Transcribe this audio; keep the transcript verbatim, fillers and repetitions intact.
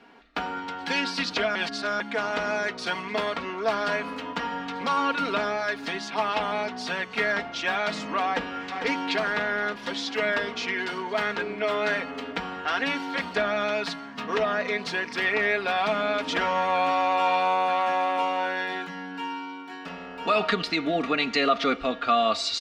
This is just a guide to modern life. Modern life is hard to get just right. It can frustrate you and annoy, and if it does, right into deal of joy. Welcome to the award-winning Dear Lovejoy podcast.